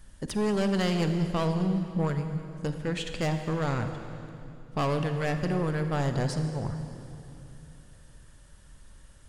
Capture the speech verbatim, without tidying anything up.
At three eleven a m the following morning, the first calf arrived, followed in rapid order by a dozen more.